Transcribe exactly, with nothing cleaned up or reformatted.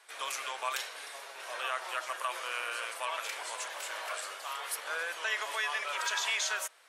Dążył do obali, ale jak, jak naprawdę walka się potoczy. Te jego pojedynki wcześniejsze